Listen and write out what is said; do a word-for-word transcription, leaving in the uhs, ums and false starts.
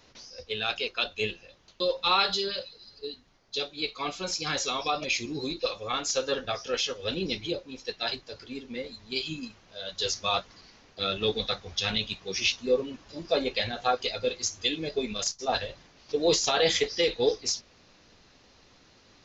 इलाके का दिल है। तो आज जब ये कॉन्फ्रेंस यहाँ इस्लामाबाद में शुरू हुई तो अफ़गान सदर डॉक्टर अशरफ गनी ने भी अपनी इफ्तिताही तकरीर में यही जज्बात लोगों तक पहुँचाने की कोशिश की, और उन, उनका ये कहना था कि अगर इस दिल में कोई मसला है तो वो इस सारे खित्ते को इस